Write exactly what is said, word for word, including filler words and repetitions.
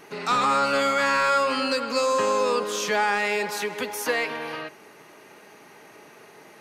All around the globe, trying to protect